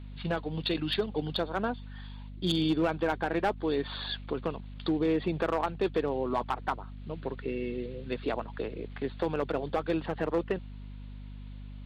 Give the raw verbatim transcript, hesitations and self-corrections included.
encima con mucha ilusión, con muchas ganas, y durante la carrera pues pues bueno, tuve ese interrogante, pero lo apartaba, ¿no? Porque decía, bueno, que, que esto me lo preguntó aquel sacerdote